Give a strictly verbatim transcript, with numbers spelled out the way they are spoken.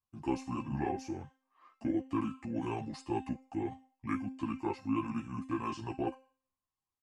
kasvojen yläosaan. Kootteli tuuheaa mustaa tukkaa, liikutteli kasvojen yli yhtenäisenä pak...